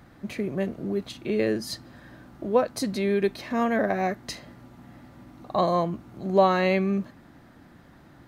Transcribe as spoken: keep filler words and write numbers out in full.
treatment, which is what to do to counteract um, Lyme